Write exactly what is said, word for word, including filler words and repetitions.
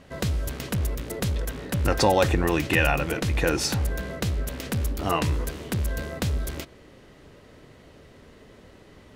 That's all I can really get out of it, because um,